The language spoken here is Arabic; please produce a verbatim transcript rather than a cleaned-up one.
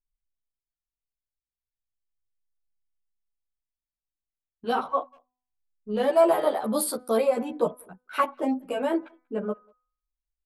لا خ... لا لا لا لا لا، بص الطريقه دي تحفه، حتى انت كمان لما